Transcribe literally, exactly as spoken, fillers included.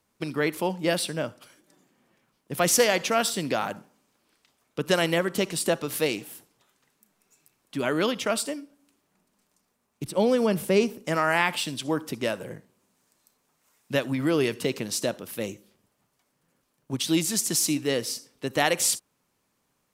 been grateful? Yes or no? If I say I trust in God, but then I never take a step of faith, do I really trust him? It's only when faith and our actions work together that we really have taken a step of faith. Which leads us to see this, that that experience